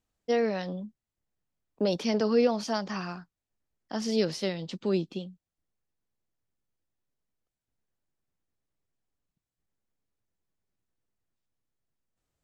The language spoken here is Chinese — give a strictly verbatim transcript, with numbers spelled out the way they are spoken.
有些人每天都会用上它，但是有些人就不一定。